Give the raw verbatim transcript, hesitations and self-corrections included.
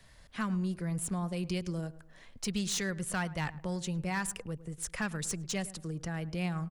How meager and small they did look, to be sure, beside that bulging basket with its cover suggestively tied down.